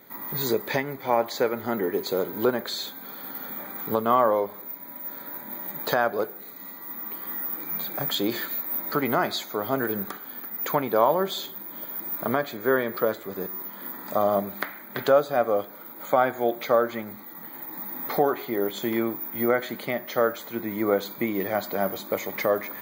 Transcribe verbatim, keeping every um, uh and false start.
This is a PengPod seven hundred. It's a Linux Linaro tablet. It's actually pretty nice for one hundred twenty dollars. I'm actually very impressed with it. Um, it does have a five volt charging port here, so you, you actually can't charge through the U S B. It has to have a special charge